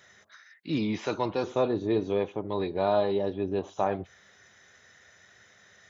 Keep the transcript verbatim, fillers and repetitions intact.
E isso acontece várias vezes, ou é Family Guy, às vezes é Seinfeld,